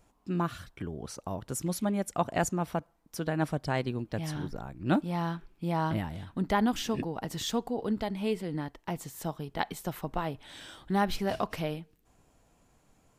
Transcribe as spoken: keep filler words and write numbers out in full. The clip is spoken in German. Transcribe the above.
machtlos auch. Das muss man jetzt auch erstmal ver- zu deiner Verteidigung dazu ja. sagen, ne? Ja, ja, ja, ja. Und dann noch Schoko, also Schoko und dann Hazelnut. Also sorry, da ist doch vorbei. Und dann habe ich gesagt, okay,